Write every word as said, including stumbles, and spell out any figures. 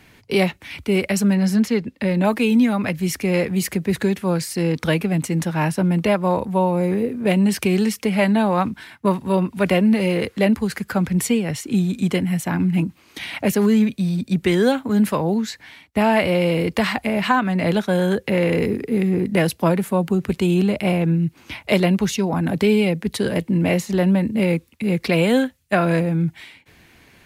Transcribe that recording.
Ja, det, altså man er sådan set øh, nok enige om, at vi skal, vi skal beskytte vores øh, drikkevandsinteresser, men der, hvor, hvor øh, vandene skældes, det handler jo om, hvor, hvor, hvordan øh, landbrug skal kompenseres i, i den her sammenhæng. Altså ude i, i, i Beder, uden for Aarhus, der, øh, der øh, har man allerede øh, øh, lavet sprøjteforbud på dele af, af landbrugsjorden, og det øh, betød, at en masse landmænd øh, øh, klagede, og øh,